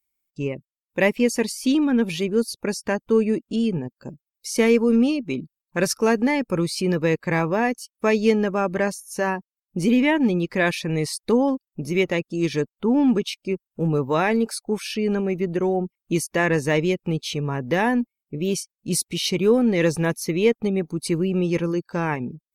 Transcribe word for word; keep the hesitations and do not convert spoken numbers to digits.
Профессор Симонов живет с простотою инока. Вся его мебель, раскладная парусиновая кровать военного образца, деревянный некрашенный стол, две такие же тумбочки, умывальник с кувшином и ведром и старозаветный чемодан, весь испещренный разноцветными путевыми ярлыками.